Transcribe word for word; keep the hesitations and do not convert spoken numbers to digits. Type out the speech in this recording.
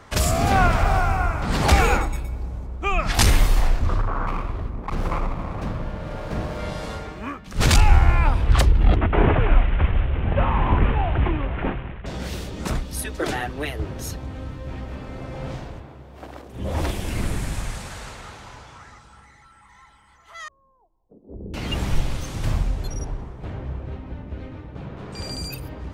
Superman wins.